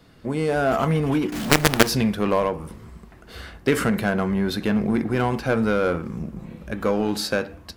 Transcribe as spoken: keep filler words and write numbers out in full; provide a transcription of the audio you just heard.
We, uh, I mean, we, we've been listening to a lot of different kind of music, and we, we don't have the a goal set